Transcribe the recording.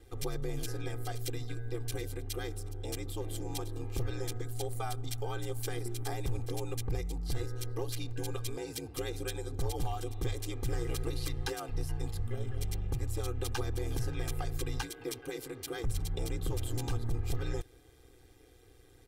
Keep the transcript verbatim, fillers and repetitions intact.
The boy been hustling, fight for the youth, then pray for the grapes. And they talk too much, I'm troubling. Big four five be all in your face. I ain't even doing the blatant chase. Broski doing the amazing grace. So that nigga go harder, back to your plate. Break shit down, disintegrate. You can tell the boy been hustling, fight for the youth, then pray for the grapes. And they talk too much, I'm troubling.